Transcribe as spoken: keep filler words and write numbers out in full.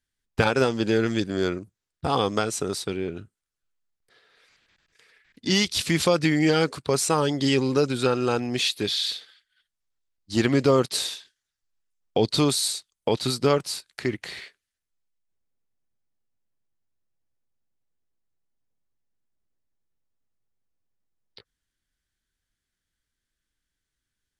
Nereden biliyorum bilmiyorum. Tamam, ben sana soruyorum. İlk FIFA Dünya Kupası hangi yılda düzenlenmiştir? yirmi dört, otuz, otuz dört, kırk.